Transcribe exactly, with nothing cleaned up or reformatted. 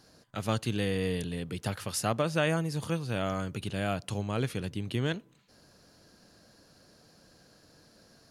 עברתי לביתר כפר סבא, זה היה, אני זוכר, זה היה בגילי הטרום א', ילדים ג'.